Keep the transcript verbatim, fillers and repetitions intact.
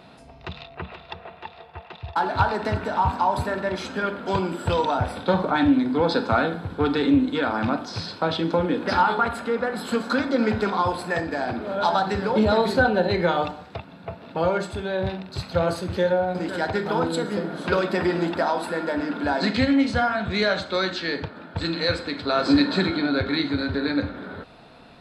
Alle, alle denken auch, Ausländer stört und sowas. Doch ein großer Teil wurde in ihrer Heimat falsch informiert. Der Arbeitsgeber ist zufrieden mit dem Ausländer, aber die Leute... Die Ausländer, egal. Baustelle, Straßenkeller... Ja, die Deutschen will, Leute will nicht der Ausländer nicht bleiben. Sie können nicht sagen, wir als Deutsche sind erste Klasse, die Türken oder Griechen oder Italiener.